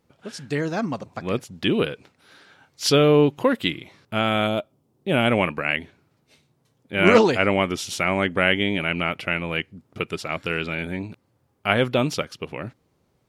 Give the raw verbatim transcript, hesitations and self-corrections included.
Let's dare that motherfucker. Let's do it. So, Corky, uh, you know, I don't want to brag. You know, really? I don't want this to sound like bragging, and I'm not trying to, like, put this out there as anything. I have done sex before.